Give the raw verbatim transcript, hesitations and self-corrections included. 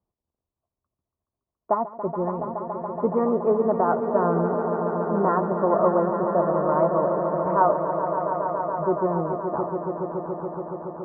That's the journey. The journey isn't about some magical oasis of an arrival. It's about the journey itself.